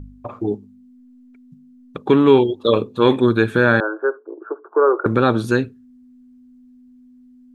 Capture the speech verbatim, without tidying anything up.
مفهوم. كله ت- توجه دفاعي يعني. شفت شفت كولر كان بيلعب ازاي؟